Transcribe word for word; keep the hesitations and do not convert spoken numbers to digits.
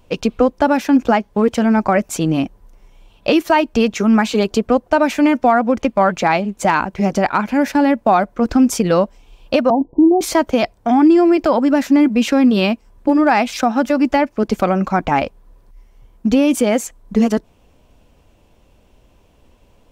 একটি প্রত্যাবাসন ফ্লাইট পরিচালনা করে চীনে। এই ফ্লাইটটি জুন মাসের একটি প্রত্যাবাসনের পরবর্তী পর্যায়, যা দুই হাজার আঠারো সালের পর প্রথম ছিল এবং চীনের সাথে অনিয়মিত অভিবাসনের বিষয় নিয়ে পুনরায় সহযোগিতার প্রতিফলন ঘটায়। ডিএইচএস দুই হাজার